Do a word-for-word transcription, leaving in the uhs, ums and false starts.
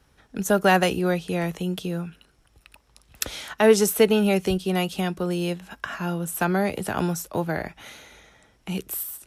I'm so glad that you are here. Thank you. I was just sitting here thinking, I can't believe how summer is almost over. It's